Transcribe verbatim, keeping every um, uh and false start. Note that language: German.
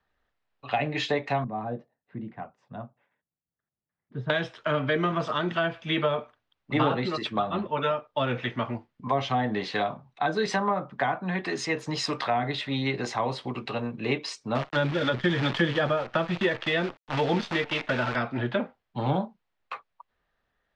reingesteckt haben, war halt für die Katz, ne? Das heißt, äh, wenn man was angreift, lieber Lieber richtig machen oder ordentlich machen? Wahrscheinlich, ja. Also ich sag mal, Gartenhütte ist jetzt nicht so tragisch wie das Haus, wo du drin lebst, ne? Ja, natürlich, natürlich. Aber darf ich dir erklären, worum es mir geht bei der Gartenhütte? Mhm.